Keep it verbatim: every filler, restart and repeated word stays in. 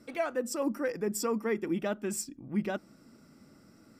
my God, that's so great. That's so great that we got this. We got